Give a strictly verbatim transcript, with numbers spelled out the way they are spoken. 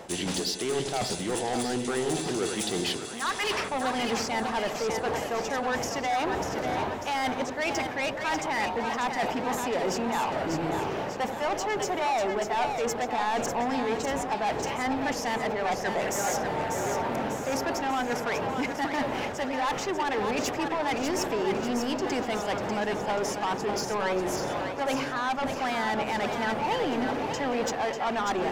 leading to stay on top of your online brand and reputation. Not many people really understand how the Facebook filter works today, and it's great to create content, but you have to have people see it, as you know. The filter today without Facebook ads only reaches about ten percent of your liker base. Facebook's no longer free. So if you actually want to reach people in that newsfeed, you need to do things like promoted posts, sponsored stories, really have a plan and a campaign to reach a, an audience.